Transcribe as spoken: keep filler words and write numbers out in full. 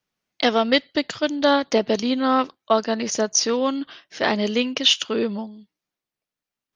Er war Mitbegründer der Berliner Organisation für eine linke Strömung.